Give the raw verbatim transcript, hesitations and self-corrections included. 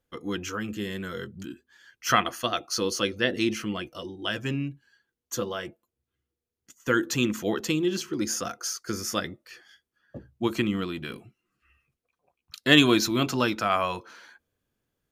were drinking or trying to fuck. So it's like that age from like eleven to like thirteen, fourteen, it just really sucks because it's like, what can you really do? Anyway, so we went to Lake Tahoe.